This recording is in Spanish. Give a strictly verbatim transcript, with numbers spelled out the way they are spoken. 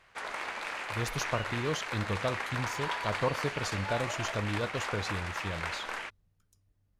De estos partidos, en total quince, catorce presentaron sus candidatos presidenciales.